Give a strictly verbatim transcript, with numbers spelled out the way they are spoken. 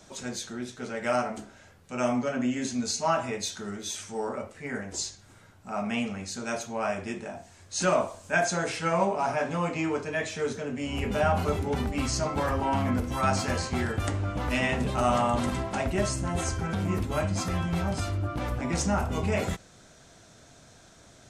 head screws because I got them, but I'm going to be using the slot head screws for appearance uh, mainly, so that's why I did that. So that's our show. I have no idea what the next show is going to be about, but we'll be somewhere along in the process here. And um, I guess that's going to be it. Do I have to say anything else? I guess not. Okay.